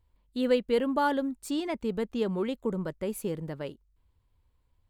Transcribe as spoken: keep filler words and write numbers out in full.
இவை பெரும்பாலும் சீன-திபெத்திய மொழிக் குடும்பத்தைச் சேர்ந்தவை.